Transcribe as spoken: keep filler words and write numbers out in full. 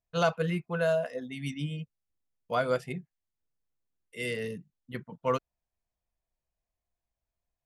la película, el D V D o algo así. Eh, yo por, por